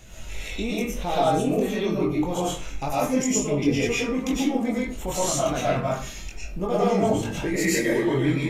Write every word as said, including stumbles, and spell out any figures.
It has moved a little because after you stop the social activity moving for some time, but nobody knows. Basically,